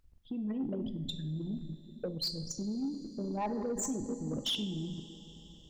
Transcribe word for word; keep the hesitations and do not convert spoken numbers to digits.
He might make him turn me, or so seeing, or rather they think what she means.